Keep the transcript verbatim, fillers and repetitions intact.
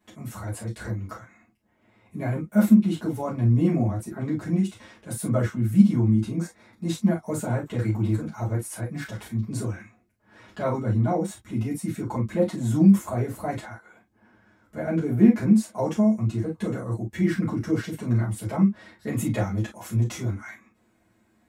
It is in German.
und Freizeit trennen können. In einem öffentlich gewordenen Memo hat sie angekündigt, dass zum Beispiel Videomeetings nicht mehr außerhalb der regulären Arbeitszeiten stattfinden sollen. Darüber hinaus plädiert sie für komplette Zoom-freie Freitage. Bei André Wilkens, Autor und Direktor der Europäischen Kulturstiftung in Amsterdam, rennt sie damit offene Türen ein.